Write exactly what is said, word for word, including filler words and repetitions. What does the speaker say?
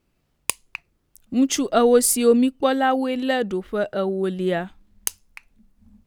Ŋutsu ewo siwo mí kpɔ la woe lé ɖoƒe ewolia.